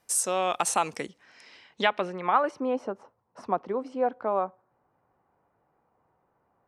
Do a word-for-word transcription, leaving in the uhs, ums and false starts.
с осанкой. Я позанималась месяц, смотрю в зеркало.